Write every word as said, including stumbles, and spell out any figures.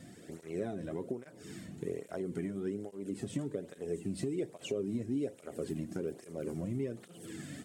inmunidad de la vacuna, eh, hay un periodo de inmovilización que antes de quince días pasó a diez días para facilitar el tema de los movimientos.